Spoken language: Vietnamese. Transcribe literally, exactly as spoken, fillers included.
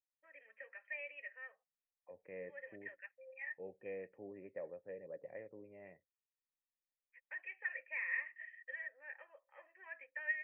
Thôi thì một chầu cà phê đi được không? Ok Thôi thì một Thu. chầu cà phê nhá. Ok Thu, thì cái chầu cà phê này bà trả cho tôi nha. Ơ, thế sao lại trả? Ừ, ông ông thua thì tôi